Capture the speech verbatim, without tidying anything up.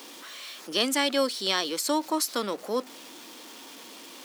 原材料費や輸送コストの高騰